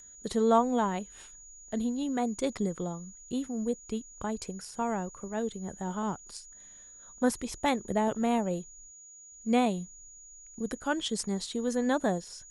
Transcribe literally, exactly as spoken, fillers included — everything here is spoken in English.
that a long life, and he knew men did live long, even with deep biting sorrow corroding at their hearts, must be spent without Mary, nay, with the consciousness she was another's,